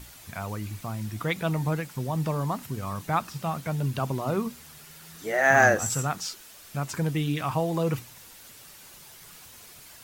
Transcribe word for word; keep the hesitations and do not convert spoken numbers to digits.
uh, where you can find the Great Gundam Project for one dollar a month. We are about to start Gundam double oh. Yes. Um, so that's that's going to be a whole load of